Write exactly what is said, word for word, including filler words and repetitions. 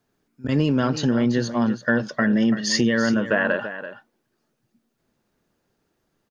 Many mountain ranges on Earth are named Sierra Nevada.